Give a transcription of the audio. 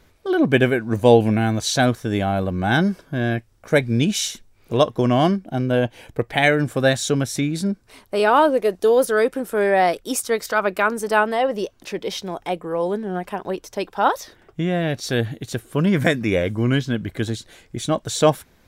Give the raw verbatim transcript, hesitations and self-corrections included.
A little bit of it revolving around the south of the Isle of Man. Uh, Cregneash, a lot going on, and they're preparing for their summer season. They are. The doors are open for uh, Easter extravaganza down there with the traditional egg rolling, and I can't wait to take part. Yeah, it's a it's a funny event, the egg one, isn't it? Because it's it's not the soft